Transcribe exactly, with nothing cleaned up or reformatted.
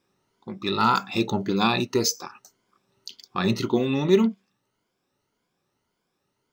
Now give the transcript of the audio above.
Compilar, recompilar e testar. Ó, entre com um número.